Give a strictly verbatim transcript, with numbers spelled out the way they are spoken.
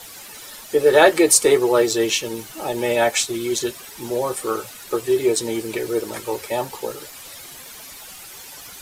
If it had good stabilization, I may actually use it more for, for videos and even get rid of my Go camcorder.